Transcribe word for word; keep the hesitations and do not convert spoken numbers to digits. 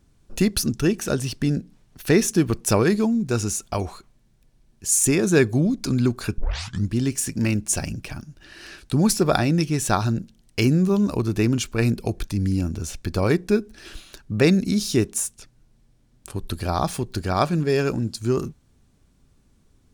Tipps und Tricks, also ich bin feste Überzeugung, dass es auch sehr, sehr gut und lukrativ im Billigsegment sein kann. Du musst aber einige Sachen ändern oder dementsprechend optimieren. Das bedeutet, wenn ich jetzt Fotograf, Fotografin wäre und würde